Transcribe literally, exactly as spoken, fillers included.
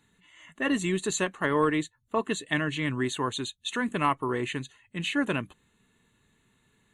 That is used to set priorities, focus energy and resources, strengthen operations, ensure that employees